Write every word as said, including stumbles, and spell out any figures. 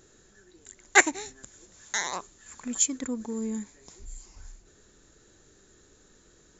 включи другую